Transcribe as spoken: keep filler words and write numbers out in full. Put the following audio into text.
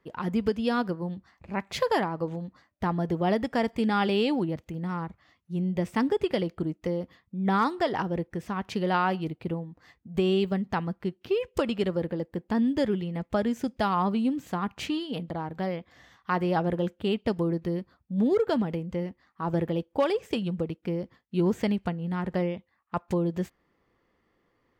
அதிபதியாகவும் இரட்சகராகவும் தமது வலது கரத்தினாலே உயர்த்தினார். இந்த சங்கதிகளை குறித்து நாங்கள் அவருக்கு சாட்சிகளாயிருக்கிறோம். தேவன் தமக்கு கீழ்ப்படுகிறவர்களுக்கு தந்தருளின பரிசுத்த ஆவியும் சாட்சி என்றார்கள். அதை அவர்கள் கேட்டபொழுது மூர்க்கமடைந்து அவர்களை கொலை செய்யும்படிக்கு யோசனை பண்ணினார்கள். அப்பொழுது